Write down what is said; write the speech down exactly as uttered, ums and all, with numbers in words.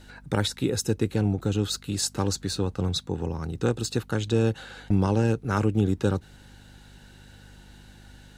pražský estetik Jan Mukařovský stal spisovatelem z povolání. To je prostě v každé malé národní literatuře.